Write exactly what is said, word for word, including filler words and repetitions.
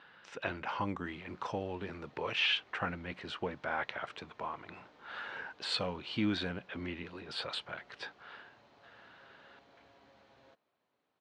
and hungry and cold in the bush, trying to make his way back after the bombing. So he was in immediately a suspect.